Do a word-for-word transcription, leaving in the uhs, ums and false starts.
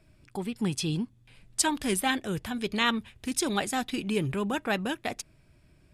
covid mười chín. Trong thời gian ở thăm Việt Nam, Thứ trưởng Ngoại giao Thụy Điển Robert Rydberg đã